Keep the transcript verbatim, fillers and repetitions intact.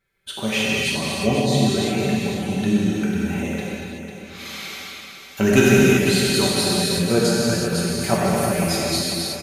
This question is like, what's your head, what you do in your head? And the good thing is, is obviously there's a couple of phases.